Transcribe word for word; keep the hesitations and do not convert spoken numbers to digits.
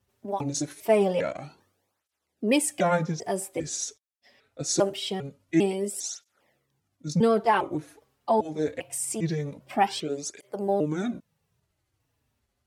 one is a failure. Misguided as this assumption is, there's no doubt with all the exceeding pressures at the moment,